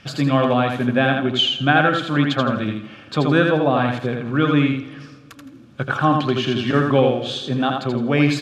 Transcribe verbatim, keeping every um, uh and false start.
investing our life into that which matters for eternity, to live a life that really accomplishes your goals and not to waste